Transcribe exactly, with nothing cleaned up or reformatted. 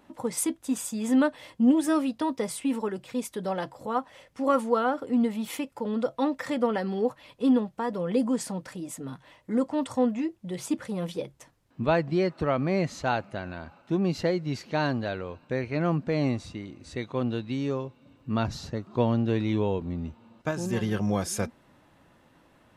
scepticisme, nous invitant à suivre le Christ dans la croix pour avoir une vie féconde, ancrée dans l'amour et non pas dans l'égocentrisme. Le compte-rendu de Cyprien Viette. Va dietro a me, Satana, tu mi sei di scandalo, perché non pensi secondo Dio, ma secondo gli uomini. Passe derrière moi, Satan.